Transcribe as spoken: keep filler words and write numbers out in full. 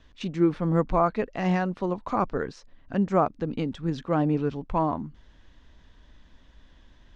She drew from her pocket a handful of coppers and dropped them into his grimy little palm.